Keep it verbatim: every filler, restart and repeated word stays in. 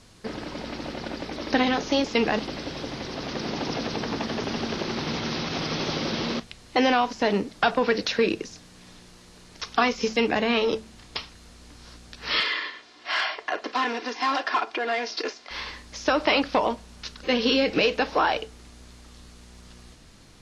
But I don't see Sinbad. And then all of a sudden, up over the trees, I see Sinbad hanging at the bottom of his helicopter, and I was just so thankful that he had made the flight.